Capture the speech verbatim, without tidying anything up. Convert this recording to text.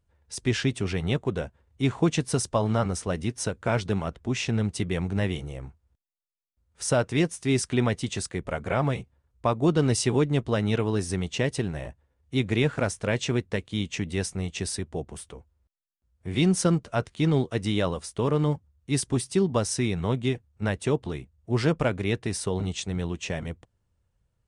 Спешить уже некуда, и хочется сполна насладиться каждым отпущенным тебе мгновением. В соответствии с климатической программой, погода на сегодня планировалась замечательная, и грех растрачивать такие чудесные часы попусту. Винсент откинул одеяло в сторону и спустил босые ноги на теплый, уже прогретый солнечными лучами